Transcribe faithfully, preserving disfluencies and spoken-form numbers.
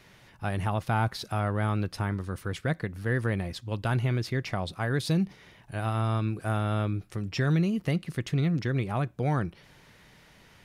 uh, in Halifax uh, around the time of her first record. Very, very nice. Will Dunham is here. Charles Ireson um, um, from Germany. Thank you for tuning in from Germany. Alec Bourne.